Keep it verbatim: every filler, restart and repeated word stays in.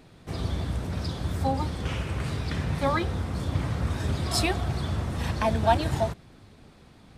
four, three, two, and one. You hold.